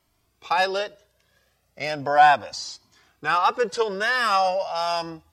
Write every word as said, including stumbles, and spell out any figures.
Pilate and Barabbas. Now, up until now, um,